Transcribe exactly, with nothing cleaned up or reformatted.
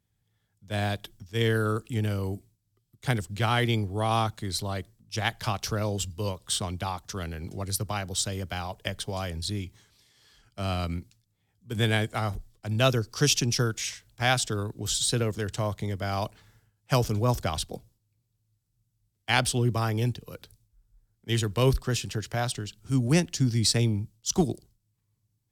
that their, you know, kind of guiding rock is like Jack Cottrell's books on doctrine and what does the Bible say about X, Y, and Z. Um, but then I, I, another Christian church pastor will sit over there talking about health and wealth gospel, absolutely buying into it. These are both Christian church pastors who went to the same school.